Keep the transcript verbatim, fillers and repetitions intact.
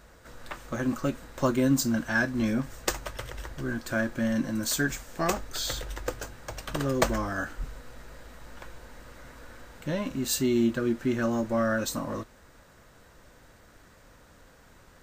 Go ahead and click Plugins and then Add New. We're going to type in in the search box Hello Bar. Okay, you see W P Hello Bar. That's not what we're looking for.